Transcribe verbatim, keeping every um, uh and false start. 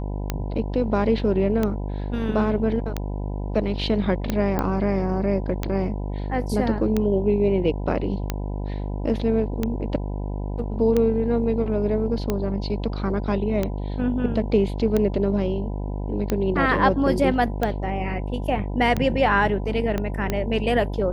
एक तो ये बारिश हो रही है ना, हम्म। बार बार ना कनेक्शन हट रहा है, आ रहा है, आ रहा है, कट रहा है। मैं अच्छा। तो कोई मूवी भी नहीं देख पा रही। इसलिए मैं इतना बोर हो रही हूँ ना, मेरे को लग रहा है मेरे को सो जाना चाहिए। तो खाना खा लिया है, हम्म इतना हम्म। टेस्टी बने थे ना भाई, मेरे को नींद आ रही है हाँ, अब बहुत मुझे जल्दी। मत बता यार, ठीक है? मैं भी अभी आ रही हूँ तेरे घर में खाने, मेरे लिए रखी हो।